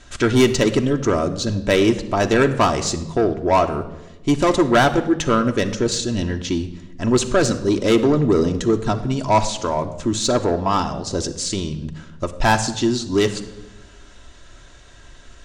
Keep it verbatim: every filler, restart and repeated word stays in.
After he had taken their drugs and bathed by their advice in cold water, he felt a rapid return of interest and energy, and was presently able and willing to accompany Ostrog through several miles, as it seemed, of passages, lifts,